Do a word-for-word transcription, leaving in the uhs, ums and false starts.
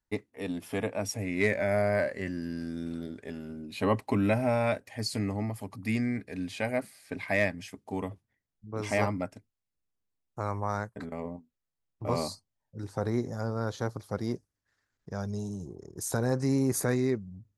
الفرقة سيئة. ال... الشباب كلها تحس ان هم فاقدين الشغف في الحياة، مش في الكورة، في الحياة بالظبط. عامة. انا معاك. اللي هو اه. بص، الفريق يعني انا شايف الفريق يعني السنه دي سيء